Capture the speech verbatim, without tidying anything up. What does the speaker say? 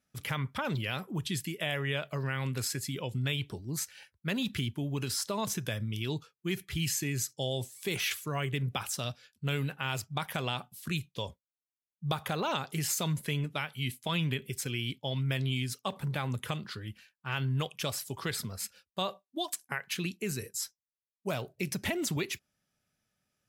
Of Campania, which is the area around the city of Naples, many people would have started their meal with pieces of fish fried in batter known as bacalà fritto. Bacalà is something that you find in Italy on menus up and down the country, and not just for Christmas. But what actually is it? Well, it depends which